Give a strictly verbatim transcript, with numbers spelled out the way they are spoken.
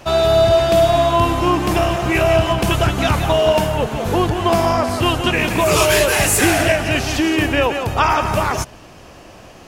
do campeão daqui a pouco, o nosso tricolor irresistível, a